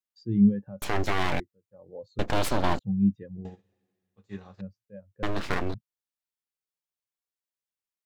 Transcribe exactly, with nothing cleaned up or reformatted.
是因为他参加了一个叫《我是歌手》的综艺节目，我记得好像是这样，跟韩